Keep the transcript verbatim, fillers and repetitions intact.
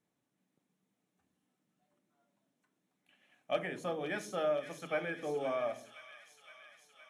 Okay, so yes, uh, सबसे पहले तो uh,